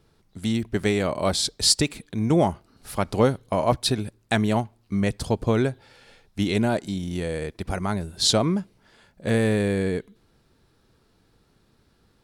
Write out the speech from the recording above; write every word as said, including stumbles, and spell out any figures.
Vi bevæger os stik nord fra Dreux og op til Amiens Métropole. Vi ender i øh, departementet Somme. Øh,